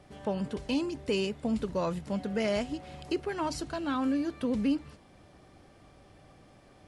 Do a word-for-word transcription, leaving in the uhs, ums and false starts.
ponto m t ponto gov ponto b r e por nosso canal no YouTube.